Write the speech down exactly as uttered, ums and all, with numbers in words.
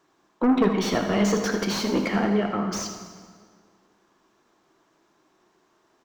Unglücklicherweise tritt die Chemikalie aus.